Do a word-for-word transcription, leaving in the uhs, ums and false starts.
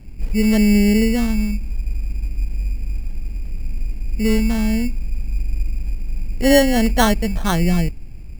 ยืนวันนี้หรือยังรู้ไหมเรื่องนั้นกลายเป็นข่าวใหญ่